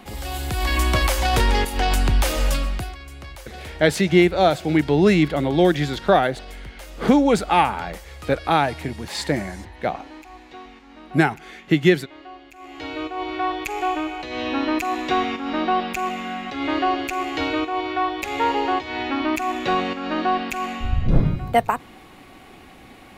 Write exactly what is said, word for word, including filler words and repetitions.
As he gave us when we believed on the Lord Jesus Christ, who was I that I could withstand God? Now, he gives it. Đẹp